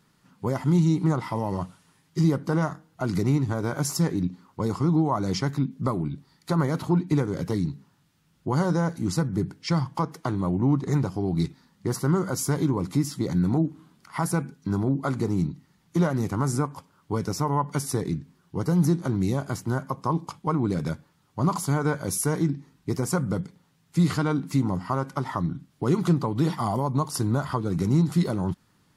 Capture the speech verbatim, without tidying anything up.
ويحميه من الحرارة، إذ يبتلع الجنين هذا السائل ويخرجه على شكل بول كما يدخل إلى الرئتين، وهذا يسبب شهقة المولود عند خروجه. يستمر السائل والكيس في النمو حسب نمو الجنين إلى أن يتمزق ويتسرب السائل وتنزل المياه أثناء الطلق والولادة، ونقص هذا السائل يتسبب في خلل في مرحلة الحمل. ويمكن توضيح أعراض نقص الماء حول الجنين في العنف.